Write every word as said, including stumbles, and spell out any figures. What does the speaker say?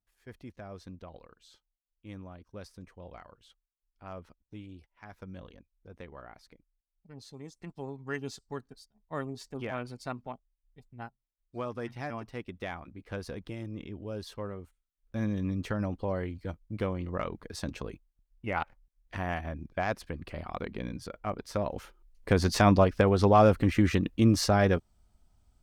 fifty thousand dollars in like less than twelve hours of the half a million that they were asking. And so these people really support this thing, or at least still yeah. was at some point, if not. Well, they had to take it down because, again, it was sort of an, an internal employee go, going rogue, essentially. Yeah. And that's been chaotic in and of itself because it sounds like there was a lot of confusion inside of